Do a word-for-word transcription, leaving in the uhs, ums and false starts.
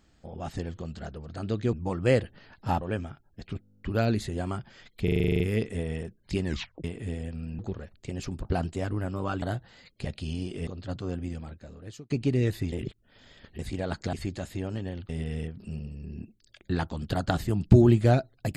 o va a hacer el contrato. Por tanto, que volver a problema estructural y se llama que eh, tienes eh, eh, ocurre tienes un plantear una nueva ley que aquí el eh, contrato del videomarcador. ¿Eso qué quiere decir? Es decir, a la licitación en el que eh, la contratación pública hay